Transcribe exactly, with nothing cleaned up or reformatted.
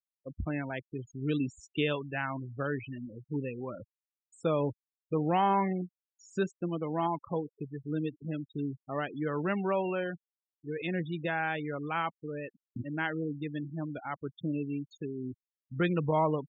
of playing like this really scaled down version of who they were. So the wrong system or the wrong coach could just limit him to, all right, you're a rim roller, you're an energy guy, you're a lob threat, and not really giving him the opportunity to bring the ball up